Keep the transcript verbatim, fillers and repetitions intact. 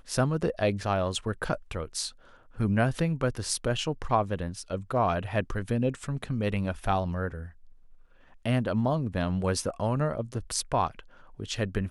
Some of the exiles were cutthroats, whom nothing but the special providence of God had prevented from committing a foul murder. And among them was the owner of the spot which had been